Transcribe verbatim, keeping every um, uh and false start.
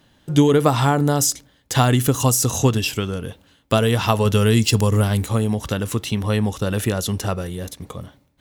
دوره و هر نسل تعریف خاص خودش رو داره برای هوادارایی که با رنگ‌های مختلف و تیم‌های مختلفی از اون تبعیت میکنن.